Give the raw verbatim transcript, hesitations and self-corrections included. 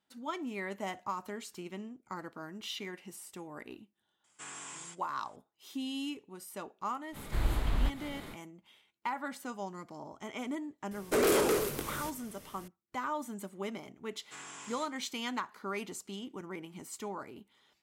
One year that author Stephen Arterburn shared his story. Wow. He was so honest and candid and ever so vulnerable, and, and in an arena of thousands upon thousands of women, which you'll understand that courageous feat when reading his story.